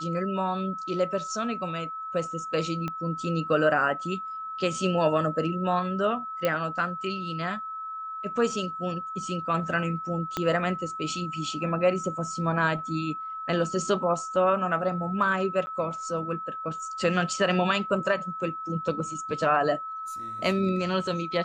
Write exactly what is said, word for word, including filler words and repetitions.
il mondo, le persone come queste specie di puntini colorati che si muovono per il mondo, creano tante linee e poi si, incun- si incontrano in punti veramente specifici che magari se fossimo nati nello stesso posto non avremmo mai percorso quel percorso, cioè non ci saremmo mai incontrati in quel punto così speciale. Sì, e sì. Non lo so, mi piace